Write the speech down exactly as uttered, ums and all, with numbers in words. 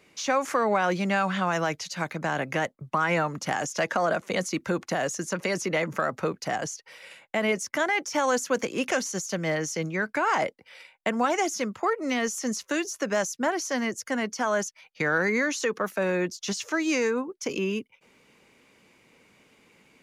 show for a while, you know how I like to talk about a gut biome test. I call it a fancy poop test. It's a fancy name for a poop test. And it's going to tell us what the ecosystem is in your gut. And why that's important is since food's the best medicine, it's going to tell us, here are your superfoods just for you to eat.